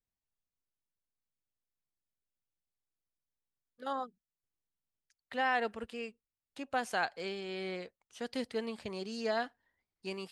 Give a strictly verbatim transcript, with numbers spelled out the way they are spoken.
No, claro, porque ¿qué pasa? Eh, yo estoy estudiando ingeniería y en